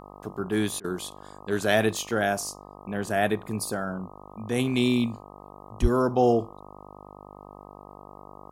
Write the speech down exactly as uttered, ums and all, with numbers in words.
for producers. There's added stress and there's added concern. They need durable